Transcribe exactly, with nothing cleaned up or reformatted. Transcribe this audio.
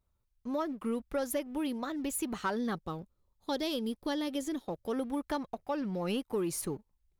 মই গ্ৰুপ প্ৰজেক্টবোৰ ইমান বেছি ভাল নাপাওঁ। সদায় এনেকুৱা লাগে যেন সকলোবোৰ কাম অকল ময়েই কৰিছোঁ।